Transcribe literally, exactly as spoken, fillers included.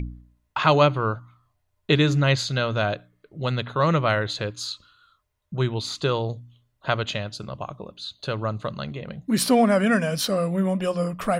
However, it is nice to know that when the coronavirus hits, we will still have a chance in the apocalypse to run Frontline Gaming. We still won't have internet, so we won't be able to cry